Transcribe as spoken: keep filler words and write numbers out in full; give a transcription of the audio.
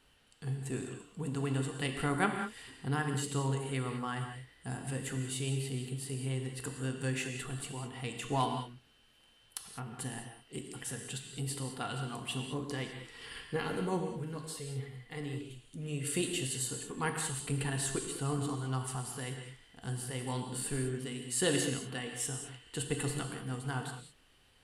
um, through with the Windows Update program, and I've installed it here on my uh, virtual machine. So you can see here that it's got the version twenty-one H one, and uh, it, like I said, just installed that as an optional update. Now at the moment we're not seeing any new features as such, but Microsoft can kind of switch those on and off as they as they want through the servicing update. So just because not getting those now